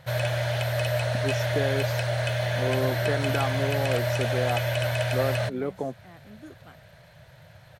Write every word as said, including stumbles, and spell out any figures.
Whiskers au Cannes d'Amour, et cetera. Donc, le comp